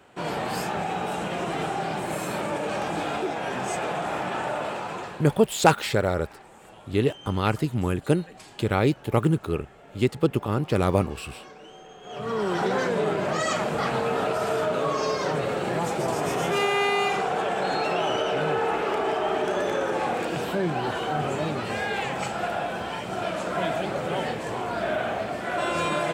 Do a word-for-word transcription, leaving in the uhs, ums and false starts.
مےٚ کھوٚت سخ شرارت ییٚلہ عمارتٕکۍ مٲلکن کرایہ ترٛۄگنہٕ کٔر ییٚتہ بہٕ دکان چلاوان اوسس۔